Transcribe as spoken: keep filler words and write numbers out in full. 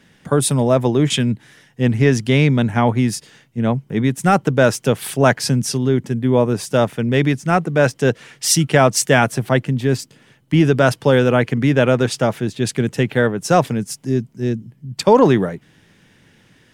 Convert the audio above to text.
personal evolution in his game and how he's, you know, maybe it's not the best to flex and salute and do all this stuff. And maybe it's not the best to seek out stats. If I can just be the best player that I can be, that other stuff is just going to take care of itself. And it's it, it totally right.